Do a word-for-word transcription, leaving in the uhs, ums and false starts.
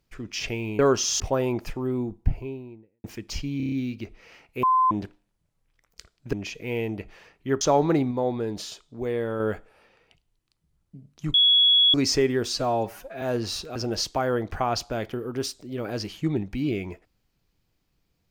through change. They're playing through pain and fatigue and and you're so many moments where you really say to yourself as as an aspiring prospect or, or just, you know, as a human being,